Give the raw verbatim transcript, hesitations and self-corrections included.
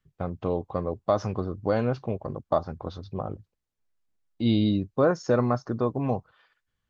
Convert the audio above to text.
tanto cuando pasan cosas buenas como cuando pasan cosas malas. Y puede ser más que todo como